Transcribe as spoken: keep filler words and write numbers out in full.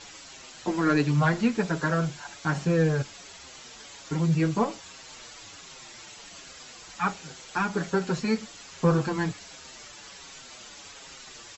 como la de Jumanji que sacaron hace algún tiempo. Ah, ah perfecto, sí, por lo que me